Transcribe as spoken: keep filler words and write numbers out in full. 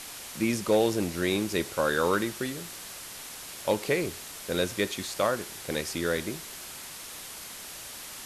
these goals and dreams a priority for you? Okay, then let's get you started. Can I see your I D?